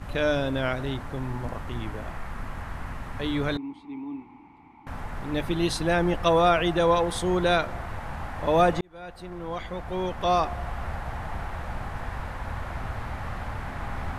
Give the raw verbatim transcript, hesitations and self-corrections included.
كان عليكم رقيبا. أيها المسلمون، إن في الإسلام قواعد وأصولا وواجبات وحقوقا